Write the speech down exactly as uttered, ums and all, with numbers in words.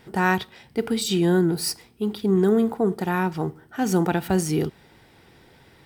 depois de anos em que não encontravam razão para fazê-lo.